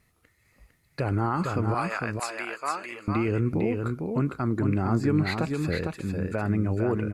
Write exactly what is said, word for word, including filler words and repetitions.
Danach, Danach war er als Lehrer in Lerenburg und am Gymnasium Stadtfeld in Wernigerode.